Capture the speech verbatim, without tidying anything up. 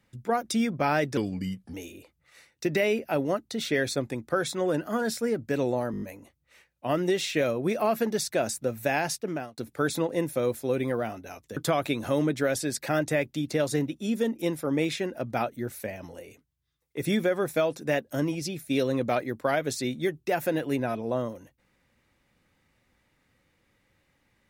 Brought to you by Delete Me. Today, I want to share something personal and honestly a bit alarming. On this show, we often discuss the vast amount of personal info floating around out there. We're talking home addresses, contact details, and even information about your family. If you've ever felt that uneasy feeling about your privacy, you're definitely not alone.